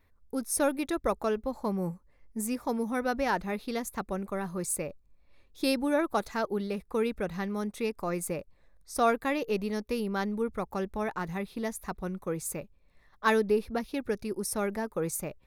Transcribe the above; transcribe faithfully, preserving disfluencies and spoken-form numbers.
উৎসৰ্গিত প্ৰকল্পসমূহ যিসমূহৰ বাবে আধাৰশিলা স্থাপন কৰা হৈছে সেইবোৰৰ কথা উল্লেখ কৰি প্ৰধানমন্ত্ৰীয়ে কয় যে চৰকাৰে এদিনতে ইমানবোৰ প্ৰকল্পৰ আধাৰশিলা স্থাপন কৰিছে আৰু দেশবাসীৰ প্ৰতি উৎসৰ্গা কৰিছে।